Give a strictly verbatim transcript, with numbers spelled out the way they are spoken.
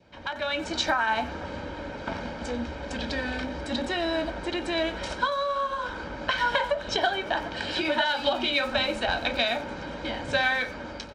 I'm going to try. Dun, dun, dun, dun, dun, dun, dun. Oh, jelly bath. Without blocking your face out. Okay. Yeah. So.